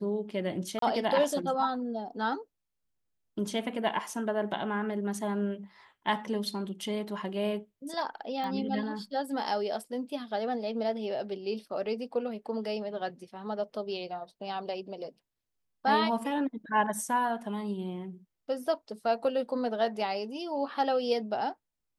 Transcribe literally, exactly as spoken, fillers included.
تو كده انت شايفة اه كده التورته احسن طبعا. صح؟ نعم. انت شايفة كده احسن بدل بقى ما اعمل مثلا اكل وسندوتشات وحاجات لا يعني اعمل انا. ملهاش لازمة قوي، اصل انتي غالبا العيد ميلاد هيبقى بالليل، فاوريدي كله هيكون جاي متغدي، فاهمة؟ ده الطبيعي لما تكوني عاملة عيد ميلاد. ايوه هو فعلا هيبقى على الساعة تمانية يعني. بالظبط، فكله يكون متغدي عادي، وحلويات بقى.